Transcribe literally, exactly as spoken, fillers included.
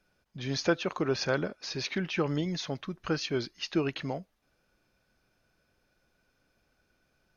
D'une stature colossale, ces sculptures Ming sont toutes précieuses historiquement.